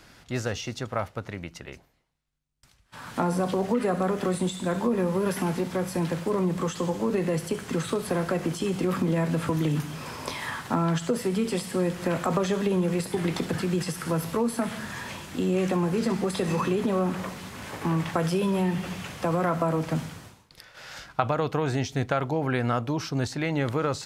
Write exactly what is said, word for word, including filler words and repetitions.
и защите прав потребителей. За полугодие оборот розничной торговли вырос на три процента к уровню прошлого года и достиг трёхсот сорока пяти целых трёх десятых миллиардов рублей, что свидетельствует об оживлении в республике потребительского спроса. И это мы видим после двухлетнего падения товарооборота. Оборот розничной торговли на душу населения вырос